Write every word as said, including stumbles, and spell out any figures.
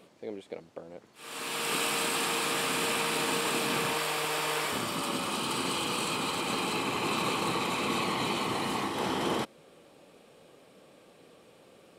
I think I'm just gonna burn it.